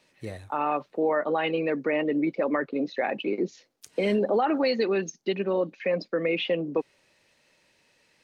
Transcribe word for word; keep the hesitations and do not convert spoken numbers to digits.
yeah. uh, for aligning their brand and retail marketing strategies. In a lot of ways, it was digital transformation before